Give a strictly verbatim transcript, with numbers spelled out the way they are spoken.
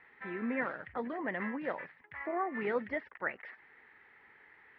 view mirror, aluminum wheels, four-wheel disc brakes,